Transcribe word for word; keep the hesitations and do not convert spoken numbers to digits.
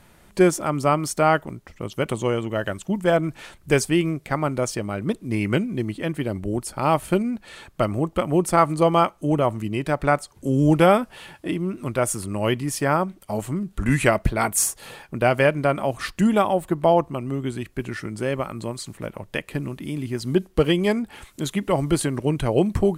es am Samstag und das Wetter soll ja sogar ganz gut werden. Deswegen kann man das ja mal mitnehmen, nämlich entweder im Bootshafen, beim Bootshafen Sommer oder auf dem Vineta-Platz oder eben, und das ist neu dieses Jahr, auf dem Blücherplatz. Und da werden dann auch Stühle aufgebaut. Man möge sich bitte schön selber ansonsten vielleicht auch Decken und ähnliches mitbringen. Es gibt auch ein bisschen rundherum Programm.